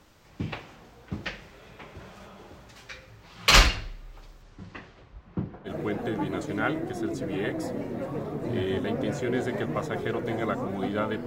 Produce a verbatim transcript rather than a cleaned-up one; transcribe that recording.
El puente binacional, que es el C B X. Eh, la intención es de que el pasajero tenga la comodidad de